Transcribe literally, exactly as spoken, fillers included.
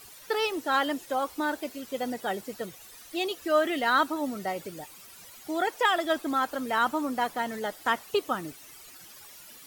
ഇത്രയും കാലം സ്റ്റോക്ക് മാർക്കറ്റിൽ കിടന്ന് കളിച്ചിട്ടും എനിക്കൊരു ലാഭവും ഉണ്ടായിട്ടില്ല. കുറച്ചാളുകൾക്ക് മാത്രം ലാഭമുണ്ടാക്കാനുള്ള തട്ടിപ്പാണിത്.